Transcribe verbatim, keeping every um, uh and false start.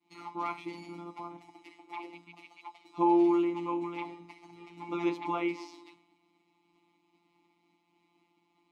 Rushing, holy moly, look at this place.